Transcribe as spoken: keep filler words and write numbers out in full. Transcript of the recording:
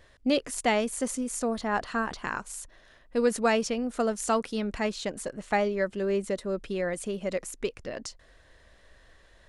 Next day, Sissy sought out Harthouse, who was waiting, full of sulky impatience at the failure of Louisa to appear as he had expected.